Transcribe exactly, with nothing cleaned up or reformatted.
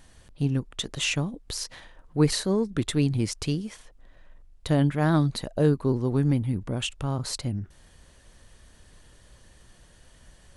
He looked at the shops, whistled between his teeth, turned round to ogle the women who brushed past him.